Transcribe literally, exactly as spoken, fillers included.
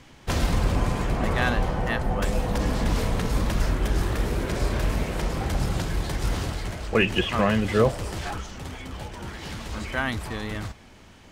I got it halfway. What, are you destroying oh. the drill? I'm trying to, yeah.